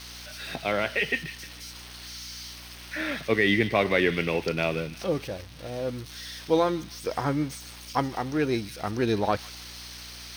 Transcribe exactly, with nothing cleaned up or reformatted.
All right. Okay, you can talk about your Minolta now then. Okay. Um, well, I'm, I'm, I'm, I'm really, I'm really like